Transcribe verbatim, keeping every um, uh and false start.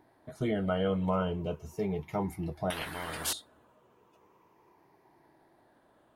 clear in my own mind that the thing had come from the planet Mars.